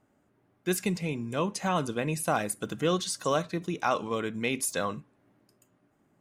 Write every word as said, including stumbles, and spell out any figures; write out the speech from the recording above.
This contained no towns of any size, but the villages collectively outvoted Maidstone.